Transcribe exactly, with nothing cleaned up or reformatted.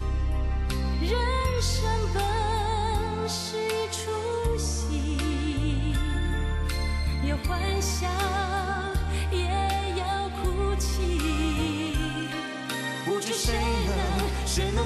人生本是一出戏，有欢笑也有哭泣，不知谁能谁能